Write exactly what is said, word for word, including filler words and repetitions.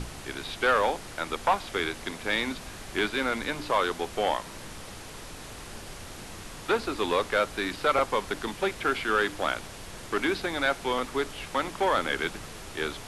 It is sterile, and the phosphate it contains is in an insoluble form. This is a look at the setup of the complete tertiary plant, producing an effluent which, when chlorinated, is